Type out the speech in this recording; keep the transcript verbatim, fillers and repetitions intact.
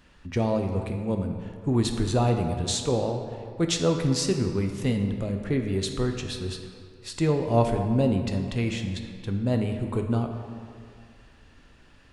jolly-looking woman who was presiding at a stall, which, though considerably thinned by previous purchases, still offered many temptations to many who could not